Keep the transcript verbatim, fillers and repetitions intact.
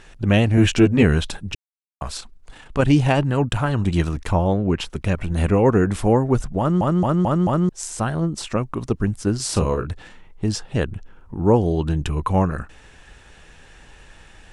the man who stood nearest Joss. But he had no time to give the call which the captain had ordered, for with one, one, one, one, one silent stroke of the prince's sword, his head rolled into a corner.